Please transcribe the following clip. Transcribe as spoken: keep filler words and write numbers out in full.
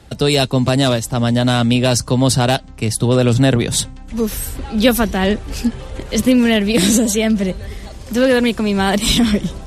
Y acompañaba esta mañana a amigas como Sara, que estuvo de los nervios. Uf, yo fatal. Estoy muy nerviosa siempre. Tuve que dormir con mi madre hoy.